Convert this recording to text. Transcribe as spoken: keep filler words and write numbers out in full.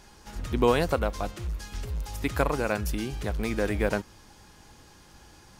Di bawahnya terdapat stiker garansi, yakni dari garansi